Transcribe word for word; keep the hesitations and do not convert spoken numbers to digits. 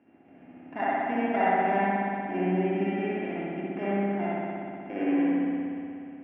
Taxi Bagan Idili and Chicken Casserole